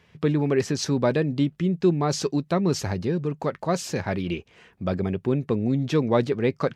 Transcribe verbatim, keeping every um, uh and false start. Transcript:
perlu memeriksa suhu badan di pintu masuk utama sahaja berkuat kuasa hari ini. Bagaimanapun, pengunjung wajib rekod